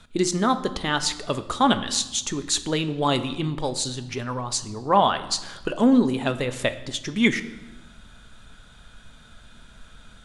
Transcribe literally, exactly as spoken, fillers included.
It is not the task of economists to explain why the impulses of generosity arise, but only how they affect distribution.